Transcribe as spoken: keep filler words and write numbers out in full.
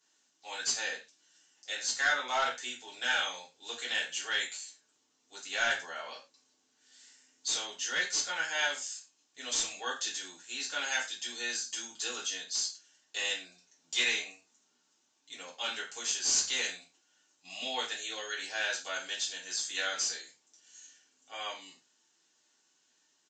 on its head. And it's got a lot of people now looking at Drake with the eyebrow up. So Drake's going to have, you know, some work to do. He's going to have to do his due diligence in getting, you know, under Push's skin more than he already has by mentioning his fiance. Um,